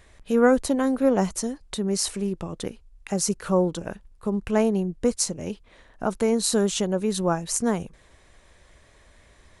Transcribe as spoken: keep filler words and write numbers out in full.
He wrote an angry letter to Miss Fleabody, as he called her, complaining bitterly of the insertion of his wife's name.